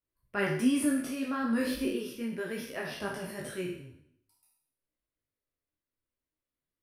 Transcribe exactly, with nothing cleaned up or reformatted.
Bei diesem Thema möchte ich den Berichterstatter vertreten.